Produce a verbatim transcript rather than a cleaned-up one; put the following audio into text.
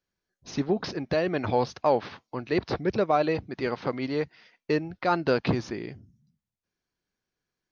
Sie wuchs in Delmenhorst auf und lebt mittlerweile mit ihrer Familie in Ganderkesee.